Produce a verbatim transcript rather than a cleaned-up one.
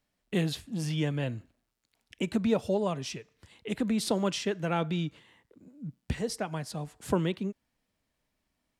is Z M N. It could be a whole lot of shit. It could be so much shit that I'll be pissed at myself for making